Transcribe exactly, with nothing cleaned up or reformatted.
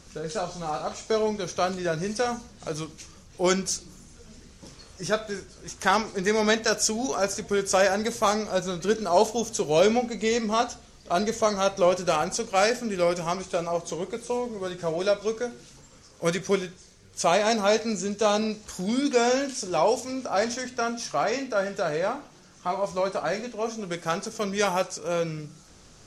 Da ist ja auch so eine Art Absperrung, da standen die dann hinter. Also, und ich, hab, ich kam in dem Moment dazu, als die Polizei angefangen, also einen dritten Aufruf zur Räumung gegeben hat, angefangen hat, Leute da anzugreifen. Die Leute haben sich dann auch zurückgezogen über die Karola-Brücke. Und die Polizeieinheiten sind dann prügelnd, laufend, einschüchternd, schreiend dahinterher, haben auf Leute eingedroschen. Eine Bekannte von mir hat einen